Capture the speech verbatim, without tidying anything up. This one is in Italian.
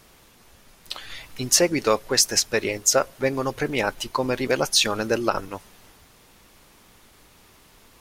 In seguito a questa esperienza vengono premiati come rivelazione dell'anno.